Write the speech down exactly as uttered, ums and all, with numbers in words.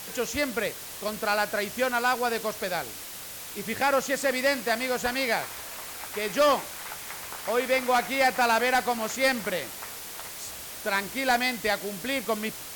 hecho siempre contra la traición al agua de Cospedal. Y fijaros si es evidente, amigos y amigas, que yo hoy vengo aquí a Talavera como siempre, tranquilamente a cumplir con mis